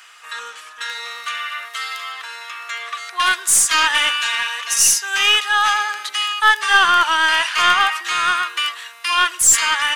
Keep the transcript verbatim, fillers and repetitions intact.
of blue. Once I had a sweetheart, and now I have none. Once I